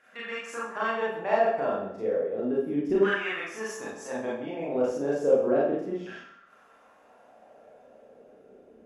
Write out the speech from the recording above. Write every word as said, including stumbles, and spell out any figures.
to make some kind of meta-commentary on the futility of existence and the meaninglessness of repetition.